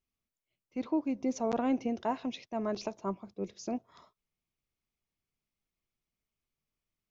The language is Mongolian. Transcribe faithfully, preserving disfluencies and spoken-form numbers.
Тэрхүү хэдий Суваргын тэнд гайхамшигтай манжлах цамхагт үлгсэн